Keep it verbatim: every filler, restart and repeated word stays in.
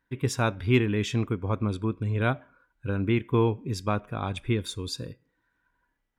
کے ساتھ بھی ریلیشن کوئی بہت مضبوط نہیں رہا۔ رنبیر کو اس بات کا آج بھی افسوس ہے۔